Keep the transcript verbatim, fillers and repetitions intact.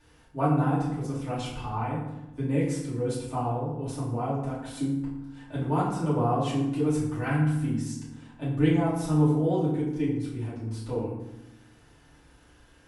One night it was a thrush pie, the next a roast fowl or some wild duck soup, and once in a while she would give us a grand feast and bring out some of all the good things we had in store.